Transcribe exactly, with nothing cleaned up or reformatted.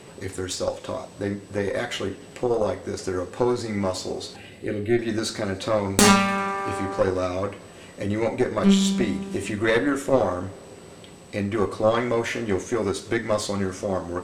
if they're self-taught. They, they actually pull like this. They're opposing muscles. It'll give you this kind of tone if you play loud, and you won't get much speed. If you grab your forearm and do a clawing motion, you'll feel this big muscle in your forearm work.